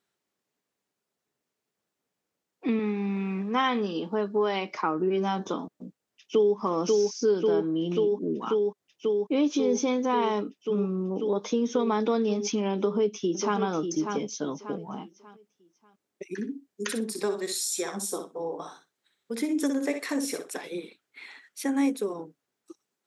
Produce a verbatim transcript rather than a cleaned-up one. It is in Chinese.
嗯，那你会不会考虑那种租合适的迷你屋啊？租租，因为其实现在，嗯，我听说蛮多年轻人都会提倡那种极简生活、欸。哎，你怎么知道我在想什么啊？我最近真的在看小宅耶，像那种